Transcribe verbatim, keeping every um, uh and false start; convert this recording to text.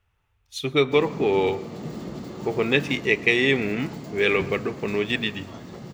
suka gorko o koko nati e kaye mum weloba ɗo ponoji ɗiɗi.